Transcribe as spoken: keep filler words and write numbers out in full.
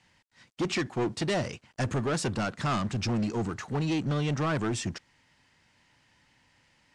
Get your quote today at Progressive dot com to join the over twenty-eight million drivers who